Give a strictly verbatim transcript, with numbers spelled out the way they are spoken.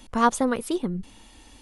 Perhaps I might see him.